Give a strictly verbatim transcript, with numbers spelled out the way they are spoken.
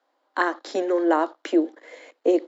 a chi non l'ha più. E